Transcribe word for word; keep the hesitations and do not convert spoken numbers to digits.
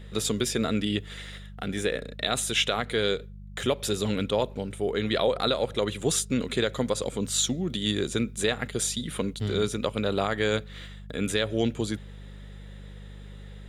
Das ist so ein bisschen an die, an diese erste starke Klopp-Saison in Dortmund, wo irgendwie auch, alle auch, glaube ich, wussten, okay, da kommt was auf uns zu. Die sind sehr aggressiv und mhm. äh, sind auch in der Lage, in sehr hohen Positionen